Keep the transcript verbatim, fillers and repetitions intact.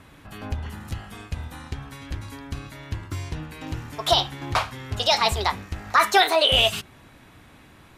오케이, 드디어 다 했습니다. 바스티온 살리기.